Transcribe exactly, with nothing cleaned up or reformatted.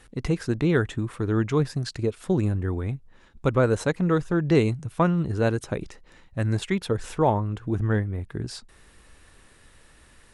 It takes a day or two for the rejoicings to get fully underway, but by the second or third day, the fun is at its height, and the streets are thronged with merrymakers.